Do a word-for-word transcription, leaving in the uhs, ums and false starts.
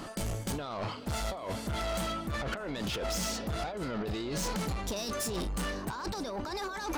No. Oh. Our cartman ships. I remember these. ケチ。後でお金払うから